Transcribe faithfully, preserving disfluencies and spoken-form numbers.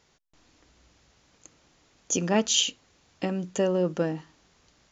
тягач мтлб